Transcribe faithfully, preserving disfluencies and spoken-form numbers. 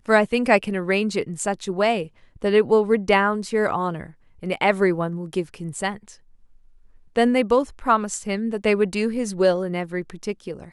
For I think I can arrange it in such a way that it will redound to your honor, and everyone will give consent." Then they both promised him that they would do his will in every particular.